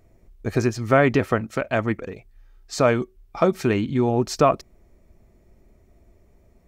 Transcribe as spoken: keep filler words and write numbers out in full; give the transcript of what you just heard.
because it's very different for everybody. So hopefully you'll start